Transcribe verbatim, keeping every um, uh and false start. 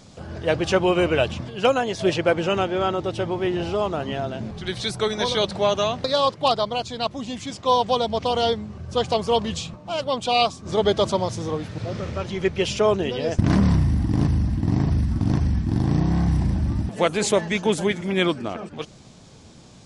Jakby trzeba było wybrać. Żona nie słyszy, bo jakby żona była, no to trzeba było wiedzieć, że żona, nie, ale... Czyli wszystko inne się odkłada? Ja odkładam, raczej na później wszystko, wolę motorem coś tam zrobić, a jak mam czas, zrobię to, co mam sobie zrobić. Motor bardziej wypieszczony, no nie? Jest... Władysław Bigus, wójt gminy Rudna.